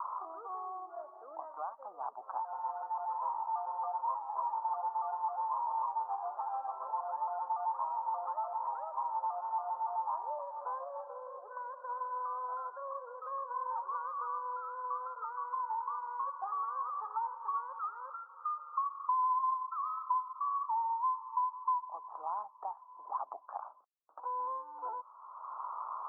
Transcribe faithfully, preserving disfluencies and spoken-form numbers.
Zlata jabuka. Od zlata jabuka.